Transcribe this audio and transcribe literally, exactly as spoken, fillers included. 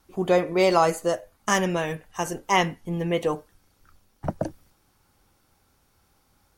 People don't realise that Animo has an M in the middle.